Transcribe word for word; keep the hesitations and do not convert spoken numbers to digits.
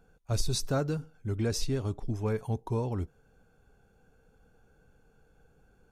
À ce stade, le glacier recouvrait encore le